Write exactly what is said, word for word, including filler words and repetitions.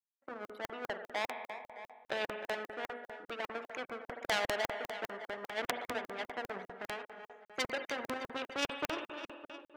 con mucha libertad. Entonces, digamos que siento que ahora pues con el tema de la ciudadanía se nos está, siento que es muy difícil